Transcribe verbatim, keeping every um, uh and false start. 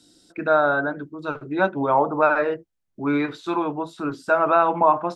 كده لاند كروزر ديت، ويقعدوا بقى ايه، ويفصلوا يبصوا للسما بقى هم